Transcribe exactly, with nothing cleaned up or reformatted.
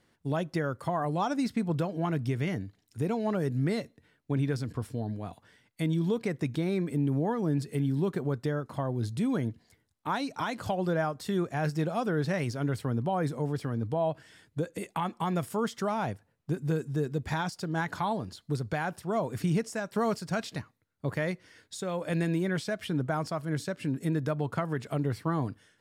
like Derek Carr, a lot of these people don't want to give in. They don't want to admit when he doesn't perform well. And you look at the game in New Orleans and you look at what Derek Carr was doing. I, I called it out too, as did others. Hey, he's underthrowing the ball. He's overthrowing the ball. The, on, on the first drive, the, the, the, the pass to Matt Collins was a bad throw. If he hits that throw, it's a touchdown. Okay. So, and then the interception, the bounce off interception into double coverage, underthrown.